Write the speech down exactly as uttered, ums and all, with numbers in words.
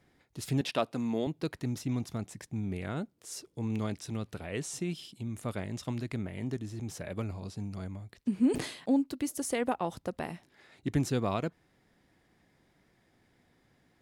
Das findet statt am Montag, dem siebenundzwanzigsten März um neunzehn Uhr dreißig im Vereinsraum der Gemeinde, das ist im Seiberlhaus in Neumarkt. Mhm. Und du bist da selber auch dabei? Ich bin selber auch dabei.